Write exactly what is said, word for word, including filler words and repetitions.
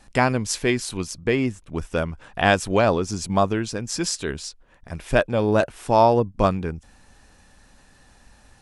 Ghanem's face was bathed with them, as well as his mother's and sister's, and Fetnah let fall abundant.